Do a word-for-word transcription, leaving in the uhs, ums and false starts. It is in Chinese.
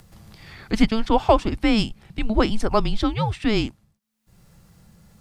而且征收耗水费并不会影响到民生用水。